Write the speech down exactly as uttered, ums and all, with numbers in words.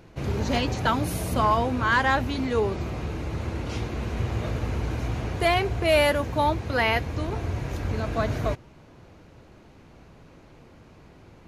Gente, tá um sol maravilhoso. Tempero completo, que não pode faltar.